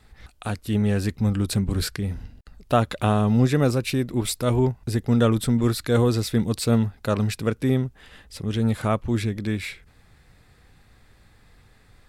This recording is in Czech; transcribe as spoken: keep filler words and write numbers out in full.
a tím je Zikmund Lucemburský. Tak a můžeme začít u vztahu Zikmunda Lucemburského se svým otcem Karlem čtvrtým. Samozřejmě chápu, že když